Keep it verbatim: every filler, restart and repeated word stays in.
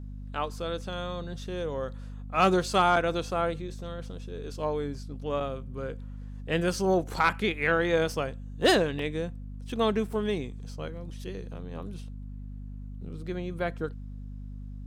outside of town and shit, or other side, other side of Houston or some shit. It's always love, but in this little pocket area, it's like, yeah, nigga, what you gonna do for me? It's like, oh shit. I mean, I'm just, I was giving you back your